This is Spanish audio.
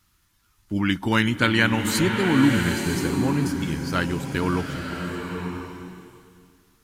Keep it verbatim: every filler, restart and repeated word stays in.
Publicó en italiano siete volúmenes de sermones y ensayos teológicos.